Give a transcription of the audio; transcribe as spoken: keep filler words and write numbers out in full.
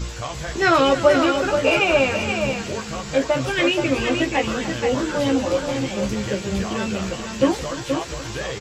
No, pues yo creo que estar con alguien que me muestre cariño es muy amoroso. ¿Tú? ¿Tú?